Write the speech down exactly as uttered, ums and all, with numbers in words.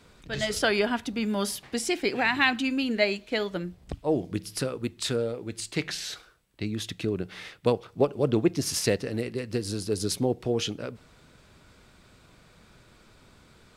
But no, so you have to be more specific. Well, how do you mean they kill them? Oh, with uh, with uh, with sticks. They used to kill them. Well, what what the witnesses said, and it, it, there's, there's a small portion. Uh,